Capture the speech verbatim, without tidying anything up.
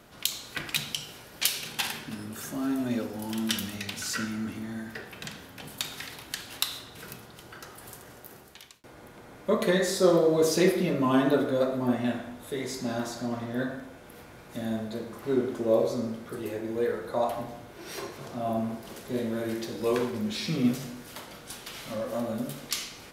And finally along the main seam here. Okay, so with safety in mind, I've got my face mask on here and included gloves and a pretty heavy layer of cotton. Um, getting ready to load the machine or oven.